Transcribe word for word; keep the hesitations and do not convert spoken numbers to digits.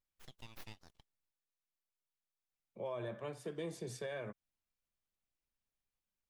Olha, para ser bem sincero,